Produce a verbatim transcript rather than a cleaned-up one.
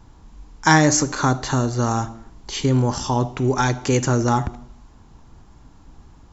Ask the team how do I get there.